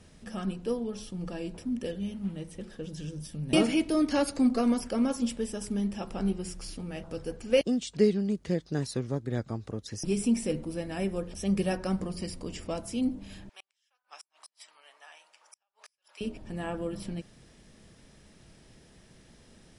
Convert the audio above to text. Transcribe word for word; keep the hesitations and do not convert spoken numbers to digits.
Քանի տող որ Սումգայիթում տեղի են ունեցել խրձժություններ։ Եվ հետո ընթացքում կամաց-կամաց, ինչպես ասում են, թափանիվը սկսում է պտտվել։ Ինչ դեր ունի թերթն այսօրվա գրական process։ Ես ինքս էլ կուզենայի, որ ասեն գրական process կոչվածին մենք մասնակցություն ունենայինք։ Ցավոք սրտի հնարավորությունը